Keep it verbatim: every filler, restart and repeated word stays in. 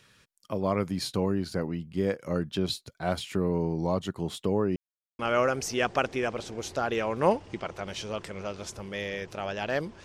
a lot of these stories that we get are just astrological stories. A veure si hi ha partida pressupostària o no, i per tant això és el que nosaltres també treballarem.